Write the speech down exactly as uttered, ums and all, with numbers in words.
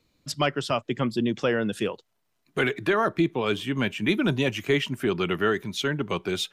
Microsoft becomes a new player in the field. But there are people, as you mentioned, even in the education field, that are very concerned about this.